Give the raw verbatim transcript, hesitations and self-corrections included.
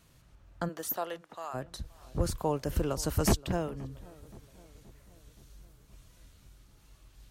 and the solid part was called the philosopher's stone.